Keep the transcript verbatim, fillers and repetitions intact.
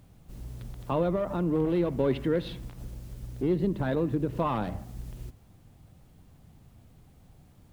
however unruly or boisterous, is entitled to defy.